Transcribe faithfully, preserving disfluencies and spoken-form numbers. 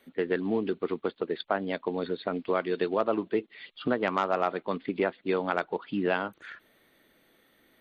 desde el mundo y por supuesto de España, como es el Santuario de Guadalupe, es una llamada a la reconciliación, a la acogida,